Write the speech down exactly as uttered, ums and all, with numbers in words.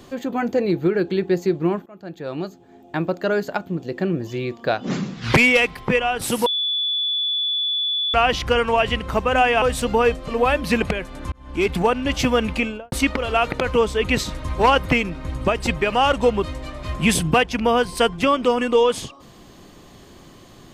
video clip bro अम पे करो अत मुतलिक मजीद कत कर वाजिन खबर आया सुबह पुलवाम जिले पे ये वन कि लसीपुर इलाक पे अकिस खातिन बच बेमार गोमुत इस बच महज सत्जन दोहन